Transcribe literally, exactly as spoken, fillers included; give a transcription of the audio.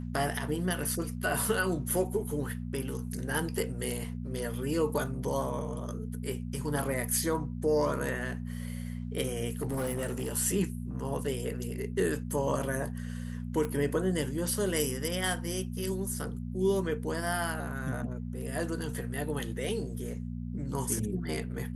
para, a mí me resulta un poco como espeluznante. Me, me río cuando eh, es una reacción por eh, eh, como de nerviosismo, de, de- eh, por, eh, porque me pone nervioso la idea de que un zancudo me pueda pegar de una enfermedad como el dengue. No sé, Sí. me, me